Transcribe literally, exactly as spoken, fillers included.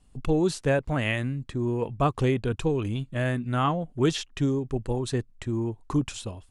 proposed that plan to Barclay de Tolly and now wished to propose it to Kutuzov.